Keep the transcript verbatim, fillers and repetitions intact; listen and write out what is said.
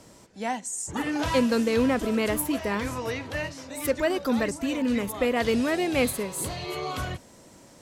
en donde una primera cita se puede convertir en una espera de nueve meses.